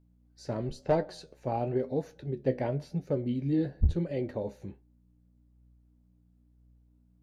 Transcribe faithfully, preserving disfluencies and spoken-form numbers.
Samstags fahren wir oft mit der ganzen Familie zum Einkaufen.